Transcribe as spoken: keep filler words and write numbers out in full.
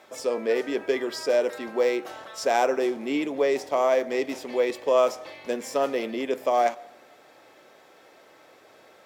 So maybe a bigger set if you wait. Saturday, need a waist high, maybe some waist plus. Then Sunday, need a thigh.